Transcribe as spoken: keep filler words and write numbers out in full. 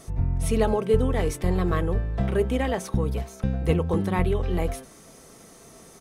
Si la mordedura está en la mano, retira las joyas. De lo contrario, la ex